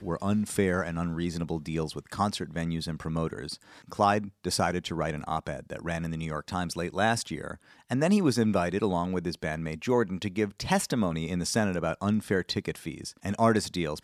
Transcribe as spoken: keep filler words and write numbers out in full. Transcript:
were unfair and unreasonable deals with concert venues and promoters, Clyde decided to write an op-ed that ran in the New York Times late last year, and then he was invited, along with his bandmate Jordan, to give testimony in the Senate about unfair ticket fees and artist deals,